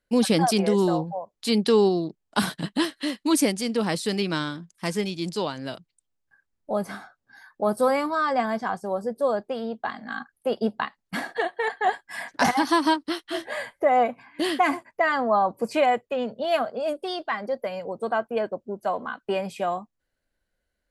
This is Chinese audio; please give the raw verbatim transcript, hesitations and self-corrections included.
目前进度进度啊，目前进度还顺利吗？还是你已经做完了？我我昨天花了两个小时，我是做的第一版啊，第一版。对，但但我不确定，因为因为第一版就等于我做到第二个步骤嘛，编修。